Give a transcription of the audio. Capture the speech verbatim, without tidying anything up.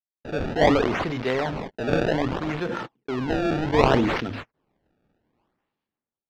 social et solidaire, l'alternative au néolibéralisme.